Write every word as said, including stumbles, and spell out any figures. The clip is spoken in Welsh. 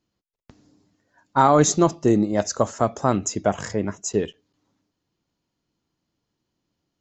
A oes nodyn i atgoffa plant i barchu natur?